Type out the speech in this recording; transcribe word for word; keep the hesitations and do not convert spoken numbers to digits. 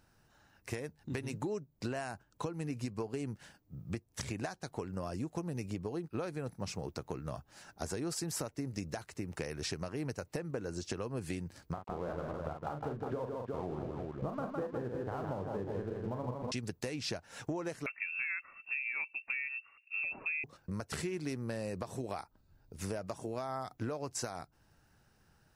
כן? Mm-hmm. בניגוד לכל מיני גיבורים, בתחילת הקולנוע, היו כל מיני גיבורים, לא הבינו את משמעות הקולנוע. אז היו עושים סרטים דידקטיים כאלה, שמראים את הטמבל הזה שלא מבין מה קורה על המרדן. תשעים ותשע, הוא הולך ל... מתחיל עם בחורה, והבחורה לא רוצה